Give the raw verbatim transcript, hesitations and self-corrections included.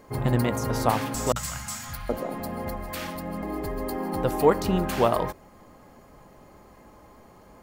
and emits a soft flare. The fourteen twelve